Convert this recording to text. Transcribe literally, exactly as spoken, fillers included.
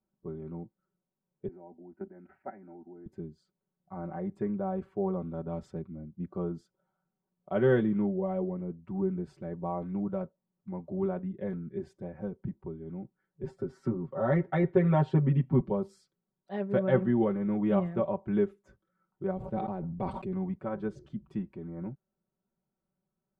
But, you know, it's our goal to then find out what it is. And I think that I fall under that segment because I don't really know what I want to do in this life, but I know that my goal at the end is to help people, you know, is to serve. All right? I think that should be the purpose everyone. For everyone, you know. We have yeah. to uplift, we have to add back, you know. We can't just keep taking, you know.